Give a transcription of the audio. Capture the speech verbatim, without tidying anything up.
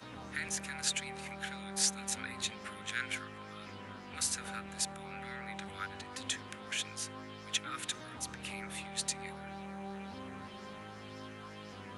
Hence chemistry concludes that some ancient progenitor of man must have had this bone normally divided into two portions, which afterwards became fused together.